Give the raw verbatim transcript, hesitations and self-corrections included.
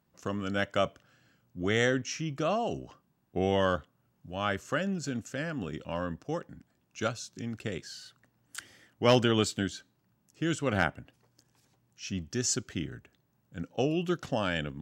from the neck up, "Where'd she go?" or why friends and family are important, just in case. Well, dear listeners, here's what happened. She disappeared. An older client of